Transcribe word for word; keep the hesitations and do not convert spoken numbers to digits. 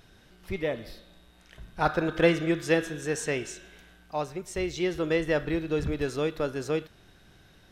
Fidelis. Ata número três mil duzentos e dezesseis. Aos vinte e seis dias do mês de abril de dois mil e dezoito, às dezoito